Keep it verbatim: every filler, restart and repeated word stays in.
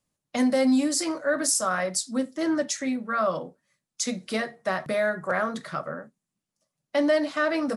and then using herbicides within the tree row to get that bare ground cover, and then having the